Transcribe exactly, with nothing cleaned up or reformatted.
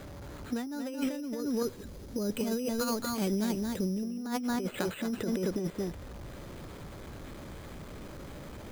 Renovation work were carried out at night to minimize disruption to business.